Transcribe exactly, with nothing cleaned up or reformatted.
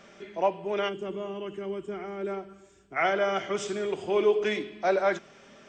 ربنا تبارك وتعالى على حسن الخلق الأجر.